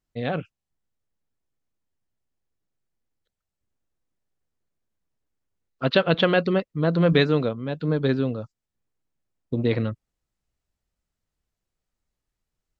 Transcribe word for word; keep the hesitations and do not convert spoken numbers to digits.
यार। अच्छा अच्छा, मैं तुम्हें मैं तुम्हें भेजूंगा, मैं तुम्हें भेजूंगा। तुम देखना।